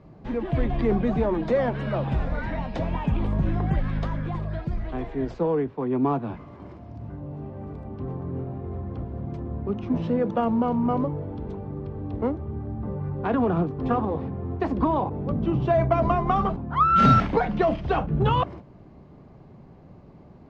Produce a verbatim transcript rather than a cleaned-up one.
Them freaks getting busy on the dance floor. I feel sorry for your mother. What you say about my mama? Huh? I don't want to have trouble. Just go. What you say about my mama? Break yourself. No!